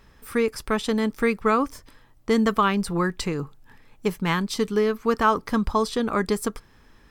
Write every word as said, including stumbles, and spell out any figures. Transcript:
free expression and free growth, then the vines were too. If man should live without compulsion or discipline,